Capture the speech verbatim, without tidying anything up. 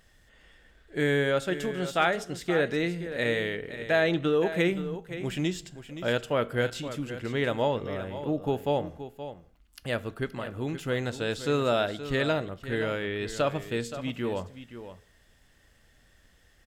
Øh, og så i to tusind og seksten sker der det, øh, der er egentlig blevet okay motionist, og jeg tror jeg kører ti tusind kilometer om året og i OK form. Jeg har fået købt mig en home trainer, så jeg sidder i kælderen og kører øh, Sufferfest videoer.